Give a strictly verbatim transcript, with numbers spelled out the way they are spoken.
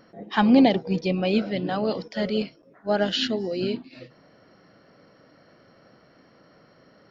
hamwe na Rwigema Yves nawe utari warashoboye